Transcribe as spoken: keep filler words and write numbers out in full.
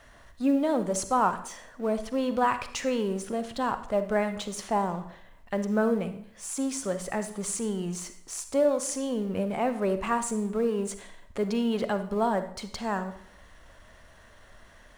You know the spot where three black trees lift up their branches fell, and moaning, ceaseless as the seas, still seem in every passing breeze the deed of blood to tell.